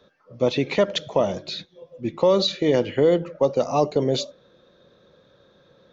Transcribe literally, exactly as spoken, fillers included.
But he kept quiet, because he had heard what the alchemist